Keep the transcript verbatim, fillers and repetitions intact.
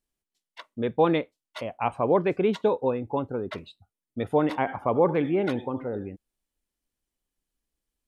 Me pone eh, a favor de Cristo o en contra de Cristo. Me pone a, a favor del bien o en contra del bien.